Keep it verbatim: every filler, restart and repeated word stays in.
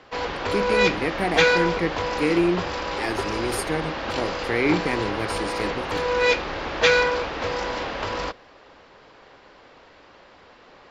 Keating later appointed Kerin as Minister for Trade and Overseas Development.